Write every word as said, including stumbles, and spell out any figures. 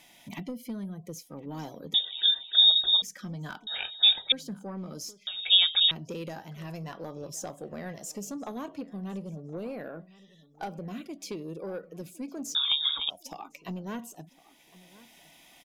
I've been feeling like this for a while. It's coming up. First and foremost, data and having that level of self-awareness, because some a lot of people are not even aware of the magnitude or the frequency of self-talk. I mean, that's a